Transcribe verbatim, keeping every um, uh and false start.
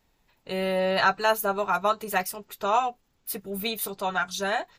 euh, à place d'avoir à vendre tes actions plus tard, c'est pour vivre sur ton argent.